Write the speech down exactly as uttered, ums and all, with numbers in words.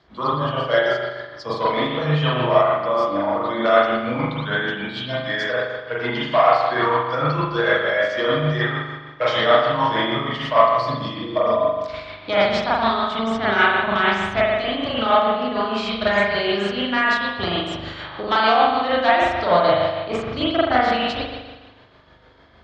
Todas as minhas ofertas são somente para a região do Acre, então assim, é uma oportunidade muito grande, muito gigantesca, para quem de fato esperou tanto é, esse ano inteiro para chegar em novembro e de fato conseguir pagar lá. E a gente está falando de um cenário com mais de setenta e nove milhões de brasileiros inadimplentes, o maior número da história. Explica para a gente